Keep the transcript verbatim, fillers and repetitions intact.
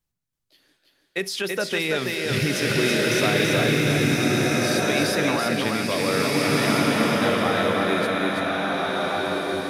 It's just it's that just they that have they basically decided that spacing around Jimmy Butler